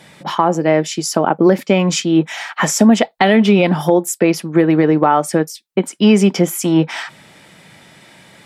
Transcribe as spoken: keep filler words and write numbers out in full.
positive. She's so uplifting. She has so much energy and holds space really, really well. So it's it's easy to see